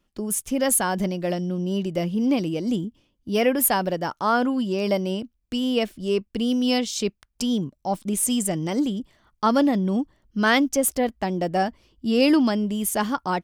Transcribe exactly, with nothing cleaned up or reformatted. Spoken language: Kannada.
ಮತ್ತು ಸ್ಥಿರ ಸಾಧನೆಗಳನ್ನು ನೀಡಿದ ಹಿನ್ನೆಲೆಯಲ್ಲಿ ಎರಡು ಸಾವಿರದ ಆರು-ಏಳನೇ ಪಿಎಫ್ಎ premier ship team of the ಸೀಸನ್‌ನಲ್ಲಿ ಅವನನ್ನು ಮ್ಯಾಂಚೆಸ್ಟರ್ ತಂಡದ ಏಳು ಮಂದಿ ಸಹ